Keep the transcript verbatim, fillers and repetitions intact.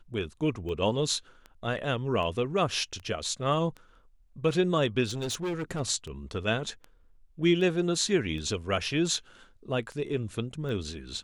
with Goodwood on us, I am rather rushed just now, but in my business we're accustomed to that. We live in a series of rushes, like the infant Moses.